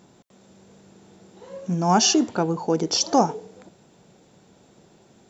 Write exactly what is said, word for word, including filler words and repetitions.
но ошибка выходит что